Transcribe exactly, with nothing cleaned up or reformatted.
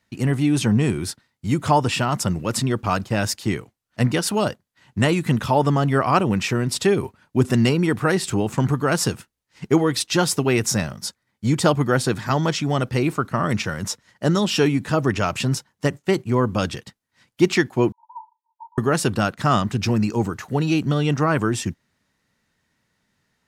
Interviews or news, you call the shots on what's in your podcast queue. And guess what? Now you can call them on your auto insurance too with the Name Your Price tool from Progressive. It works just the way it sounds. You tell Progressive how much you want to pay for car insurance, and they'll show you coverage options that fit your budget. Get your quote at progressive dot com to join the over twenty-eight million drivers who